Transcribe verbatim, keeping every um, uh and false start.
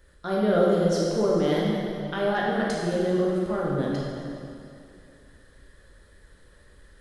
I know that as a poor man, I ought not to be a member of Parliament.